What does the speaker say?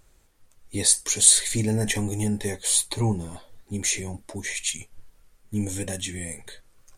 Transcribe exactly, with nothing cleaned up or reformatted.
Jest przez chwilę naciągnięty jak struna, nim się ją puści, nim wyda dźwięk.